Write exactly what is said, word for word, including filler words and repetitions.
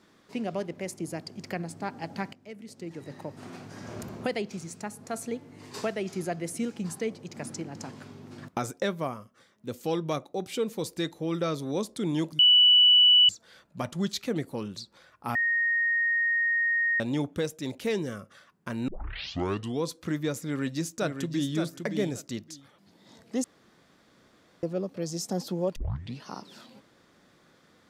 The thing about the pest is that it can attack every stage of the crop. Whether it is tasseling, whether it is at the silking stage, it can still attack. As ever, the fallback option for stakeholders was to nuke the but which chemicals are a new pest in Kenya and was previously registered, registered to be used to against be, it. This develop resistance to what we have.